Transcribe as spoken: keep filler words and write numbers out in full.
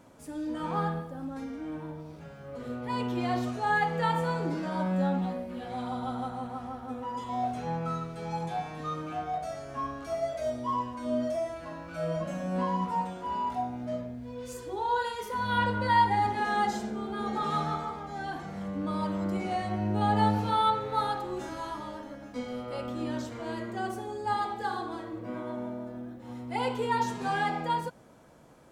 Så laddar man ja, en kirschbötta så laddar man ja. Svålis arbele näsmuna maa, manu tiempana famma turar, en kirschbötta så laddar man ja, en kirschbötta så